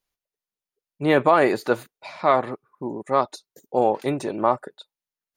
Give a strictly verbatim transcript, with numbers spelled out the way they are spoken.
Nearby is the Bharurat or Indian market.